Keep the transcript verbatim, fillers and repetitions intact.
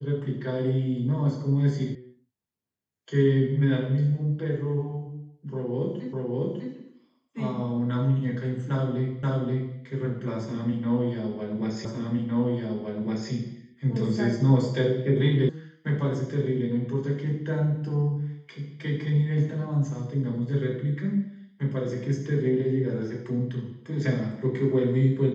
replicar y no, es como decir que me da lo mismo un perro robot, robot, a Sí. una muñeca inflable, inflable que reemplaza a mi novia o algo así, a mi novia o algo así. Entonces, no, Exacto. es ter- terrible, me parece terrible, no importa qué tanto, qué, qué, qué nivel tan avanzado tengamos de réplica, me parece que es terrible llegar a ese punto. O sea, lo que vuelvo y vuelvo